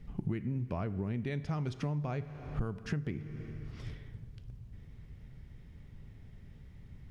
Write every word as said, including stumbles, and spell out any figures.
Written by Roy and Dan Thomas, drawn by Herb Trimpe.